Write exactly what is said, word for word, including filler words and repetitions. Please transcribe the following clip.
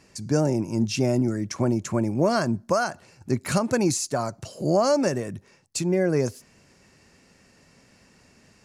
billion dollars in January twenty twenty-one, but the company's stock plummeted to nearly a